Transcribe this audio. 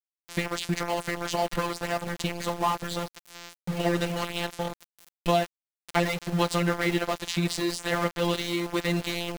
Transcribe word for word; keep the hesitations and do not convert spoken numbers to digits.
Favors future Hall of Famers, all pros they have on their teams, a lot. There's a more than one handful. But I think what's underrated about the Chiefs is their ability within game